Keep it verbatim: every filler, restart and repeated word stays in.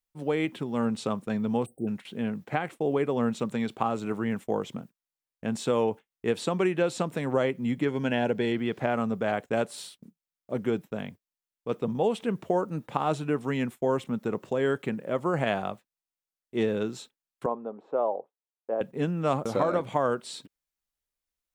way to learn something, the most in, impactful way to learn something is positive reinforcement. And so if somebody does something right and you give them an attababy, a pat on the back, that's a good thing. But the most important positive reinforcement that a player can ever have is from themselves. That in the heart of hearts,